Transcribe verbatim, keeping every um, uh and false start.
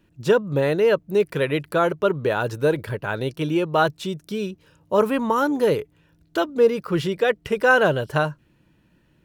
जब मैंने अपने क्रेडिट कार्ड पर ब्याज दर घटाने के लिए बातचीत की और वे मान गए तब मेरी खुशी का ठिकाना न था।